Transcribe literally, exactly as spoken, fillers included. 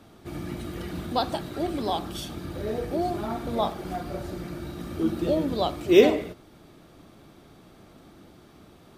Bota o bloco. O bloco. O bloco. E?